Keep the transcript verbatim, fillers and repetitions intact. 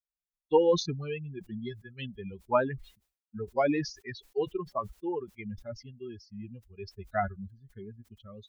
todos se mueven independientemente, lo cual es, lo cual es, es otro factor que me está haciendo decidirme por este carro. No sé si habías escuchado